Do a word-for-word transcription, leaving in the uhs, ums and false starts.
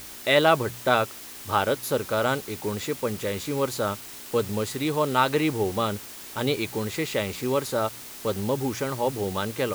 एला भट्टाक भारत सरकारान एकुणशे पंच्यायशीं वर्सा पद्मश्री हो नागरी भोवमान आनी एकुणशे श्यायशीं वर्सा पद्मभूषण हो भोवमान केलो.